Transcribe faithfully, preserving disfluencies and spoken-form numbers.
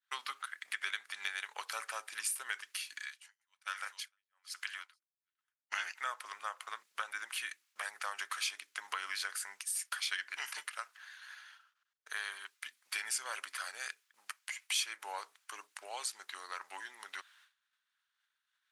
Yorulduk, gidelim dinlenelim. Otel tatili istemedik. Çünkü otelden çıkmayacağımızı biliyorduk. Evet. Ne yapalım ne yapalım. Ben dedim ki ben daha önce Kaş'a gittim, bayılacaksın. Kaş'a gidelim tekrar. Ee, bir, denizi var bir tane. Bir şey boğaz, böyle boğaz mı diyorlar, boyun mu diyorlar.